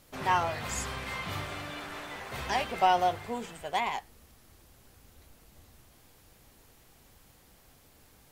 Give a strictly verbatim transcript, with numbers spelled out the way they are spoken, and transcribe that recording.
dollars. I could buy a lot of potions for that.